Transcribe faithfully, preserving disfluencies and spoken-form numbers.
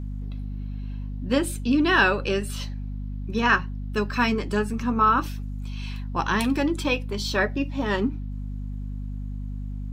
This, you know, is, yeah, the kind that doesn't come off. Well, I'm going to take this Sharpie pen